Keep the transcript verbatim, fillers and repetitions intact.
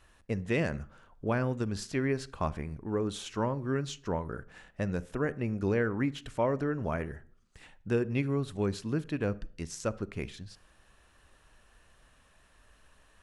And then, while the mysterious coughing rose stronger and stronger, and the threatening glare reached farther and wider, the Negro's voice lifted up its supplications.